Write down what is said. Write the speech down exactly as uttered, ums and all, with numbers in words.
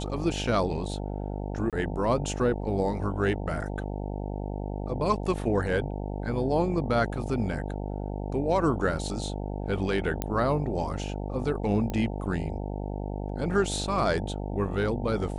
of the shallows drew a broad stripe along her great back. About the forehead and along the back of the neck, the water grasses had laid a ground wash of their own deep green, and her sides were veiled by the